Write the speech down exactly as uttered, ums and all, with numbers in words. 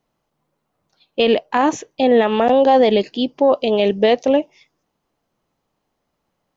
El as en la manga del equipo en el Battle